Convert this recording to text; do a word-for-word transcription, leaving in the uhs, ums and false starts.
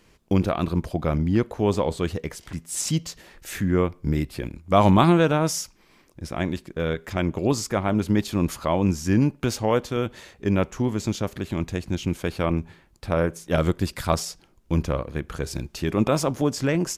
unter anderem Programmierkurse, auch solche explizit für Mädchen. Warum machen wir das? Ist eigentlich äh, kein großes Geheimnis. Mädchen und Frauen sind bis heute in naturwissenschaftlichen und technischen Fächern teils ja wirklich krass unterrepräsentiert. Und das, obwohl es längst